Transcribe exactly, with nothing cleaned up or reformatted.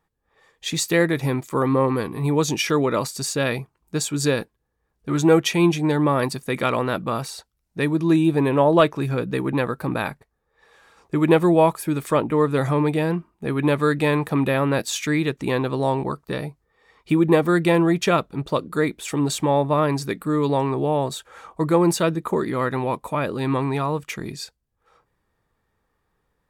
She stared at him for a moment, and he wasn't sure what else to say. This was it. There was no changing their minds if they got on that bus. They would leave, and in all likelihood, they would never come back. They would never walk through the front door of their home again. They would never again come down that street at the end of a long workday. He would never again reach up and pluck grapes from the small vines that grew along the walls, or go inside the courtyard and walk quietly among the olive trees.